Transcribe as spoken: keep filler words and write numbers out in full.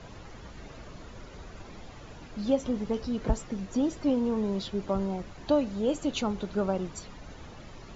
Если ты такие простые действия не умеешь выполнять, то есть о чем тут говорить.